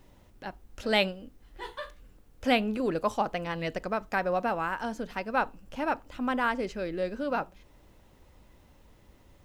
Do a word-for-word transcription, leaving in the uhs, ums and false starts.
แบบเพลงเพลงอยู่แล้วก็ขอแต่งงานเลยแต่ก็แบบกลายเป็นว่าแบบว่าเออสุดท้ายก็แบบแค่แบบธรรมดาเฉยๆเลยก็คือแบบ